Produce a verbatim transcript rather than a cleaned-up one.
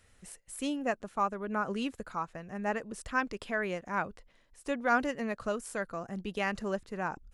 seeing that the father would not leave the coffin and that it was time to carry it out, stood round it in a close circle and began to lift it up.